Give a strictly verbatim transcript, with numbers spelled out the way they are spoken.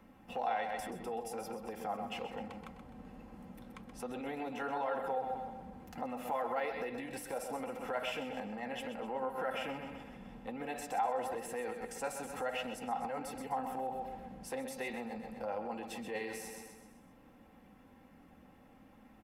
apply to adults as what they found in children. So the New England Journal article on the far right, they do discuss limit of correction and management of overcorrection. In minutes to hours, they say excessive correction is not known to be harmful. Same statement in uh, one to two days.